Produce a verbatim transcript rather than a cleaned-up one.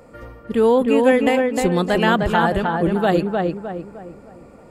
രോഗികളുടെ ചുമതലാഭാരം ഒഴിവായി.